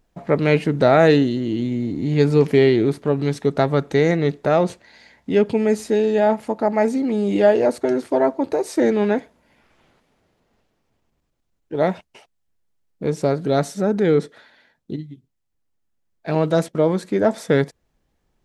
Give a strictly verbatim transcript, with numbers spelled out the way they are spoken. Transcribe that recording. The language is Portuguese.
para me ajudar e, e resolver os problemas que eu tava tendo e tal. E eu comecei a focar mais em mim. E aí as coisas foram acontecendo, né? Gra Exato, graças a Deus. E é uma das provas que dá certo.